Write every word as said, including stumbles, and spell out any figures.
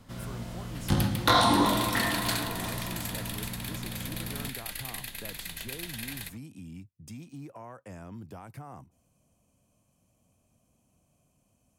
That's J U V E D E R M dot com.